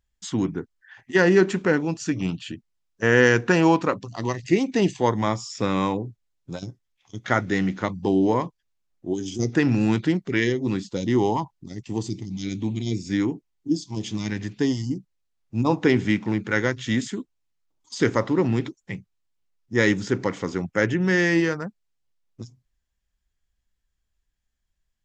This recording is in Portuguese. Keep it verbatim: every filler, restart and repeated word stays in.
Absurda. E aí eu te pergunto o seguinte: é, tem outra. Agora, quem tem formação, né, acadêmica boa, hoje já tem muito emprego no exterior, né, que você trabalha do Brasil, principalmente na área de T I, não tem vínculo empregatício, você fatura muito bem. E aí você pode fazer um pé de meia, né?